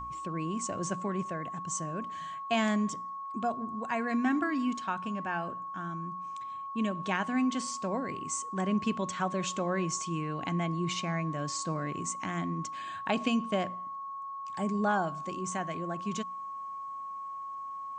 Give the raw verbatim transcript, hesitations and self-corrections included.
forty-three, so it was the forty-third episode. And but I remember you talking about, um, you know, gathering just stories, letting people tell their stories to you, and then you sharing those stories. And I think that I love that you said that. You're like, you just